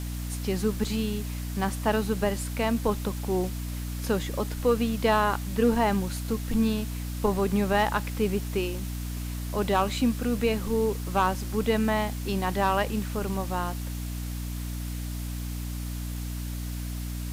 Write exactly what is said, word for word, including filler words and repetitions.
Stězubří na Starozuberském potoku, což odpovídá druhému stupni povodňové aktivity. O dalším průběhu vás budeme i nadále informovat.